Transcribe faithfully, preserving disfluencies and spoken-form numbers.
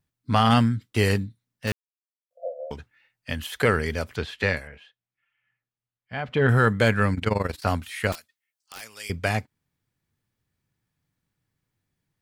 Mom did as told and scurried up the stairs. After her bedroom door thumped shut, I lay back